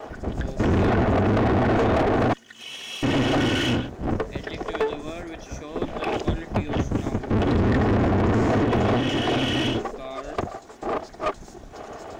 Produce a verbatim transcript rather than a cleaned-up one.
Heading to the word which shows the quality of sound. Car